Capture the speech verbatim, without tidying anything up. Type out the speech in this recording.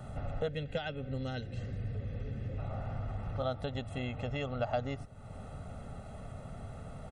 ابن كعب بن مالك. طبعا تجد في كثير من الأحاديث